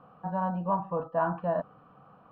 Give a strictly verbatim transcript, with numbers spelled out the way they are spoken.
La zona di comfort è anche